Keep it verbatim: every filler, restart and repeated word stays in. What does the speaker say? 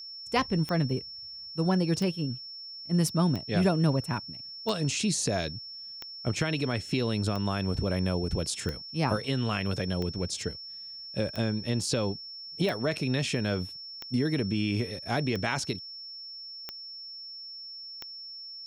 step in front of the, the one that you're taking in this moment. Yeah. You don't know what's happening. Well, and she said, I'm trying to get my feelings on line with what I know with what's true. Yeah. Or in line with I know with what's true. Uh, um, and so, yeah, recognition of you're going to be, I'd be a basket